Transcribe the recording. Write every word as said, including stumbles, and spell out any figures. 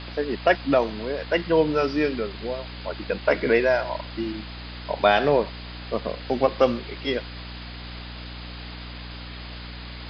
Chắc chỉ tách đồng với lại tách nhôm ra riêng được đúng không? Họ chỉ cần tách cái đấy ra họ thì họ bán thôi, không quan tâm cái kia.